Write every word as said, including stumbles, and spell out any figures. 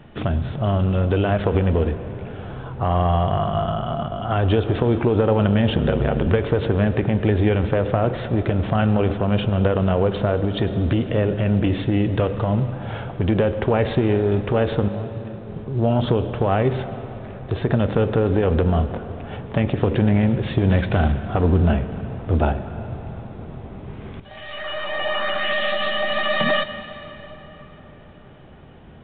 influence on uh, the life of anybody. Uh, just before we close that, I want to mention that we have the breakfast event taking place here in Fairfax. You can find more information on that on our website, which is b l n b c dot com. We do that twice, uh, twice a month, once or twice, the second or third Thursday of the month. Thank you for tuning in. See you next time. Have a good night. Bye-bye.